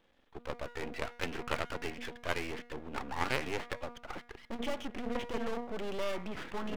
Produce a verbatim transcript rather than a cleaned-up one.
Cu toată atenția, pentru că rata de infectare este una mare, este opt astăzi. În ceea ce privește locurile disponibile